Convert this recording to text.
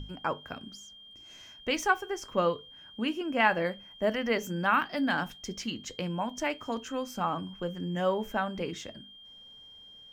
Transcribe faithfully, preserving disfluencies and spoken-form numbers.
outcomes. Based off of this quote, we can gather that it is not enough to teach a multicultural song with no foundation.